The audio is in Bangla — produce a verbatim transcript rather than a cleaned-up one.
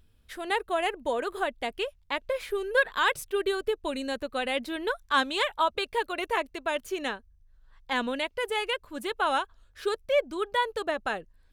সোনার কড়ার বড় ঘরটাকে একটা সুন্দর আর্ট স্টুডিওতে পরিণত করার জন্য আমি আর অপেক্ষা করে থাকতে পারছি না। এমন একটা জায়গা খুঁজে পাওয়া সত্যিই দুর্দান্ত ব্যাপার।